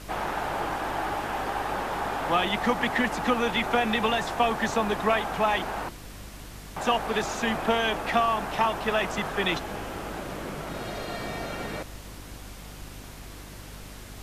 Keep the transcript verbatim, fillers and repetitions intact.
Well, you could be critical of the defending, but let's focus on the great play. It's off with a superb, calm, calculated finish.